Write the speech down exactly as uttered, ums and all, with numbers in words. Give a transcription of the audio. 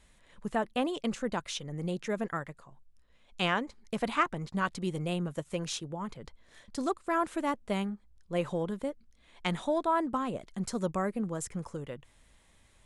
without any introduction in the nature of an article, and, if it happened not to be the name of the thing she wanted, to look round for that thing, lay hold of it, and hold on by it until the bargain was concluded.